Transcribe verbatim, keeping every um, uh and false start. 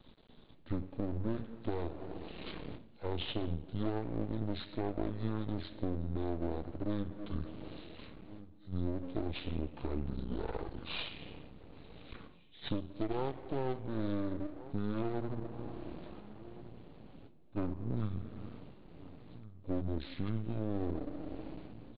que conecta a Santiago de los Caballeros con Navarrete y otras localidades. Se trata de Pierre Perruy, conocido